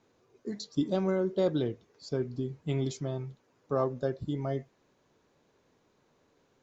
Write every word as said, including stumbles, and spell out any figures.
"It's the Emerald Tablet," said the Englishman, proud that he might.